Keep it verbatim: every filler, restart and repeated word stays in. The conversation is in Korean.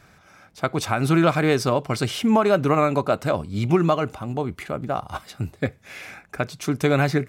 자꾸 잔소리를 하려 해서 벌써 흰머리가 늘어나는 것 같아요. 이불 막을 방법이 필요합니다 하셨는데 같이 출퇴근하실